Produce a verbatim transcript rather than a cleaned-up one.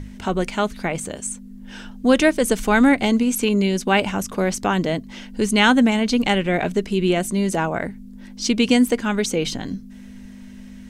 public health crisis. Woodruff is a former N B C News White House correspondent who's now the managing editor of the P B S NewsHour. She begins the conversation.